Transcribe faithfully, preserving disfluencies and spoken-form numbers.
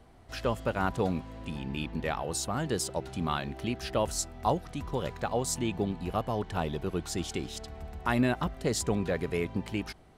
Klebstoffberatung, die neben der Auswahl des optimalen Klebstoffs auch die korrekte Auslegung ihrer Bauteile berücksichtigt. Eine Abtestung der gewählten Klebstoffe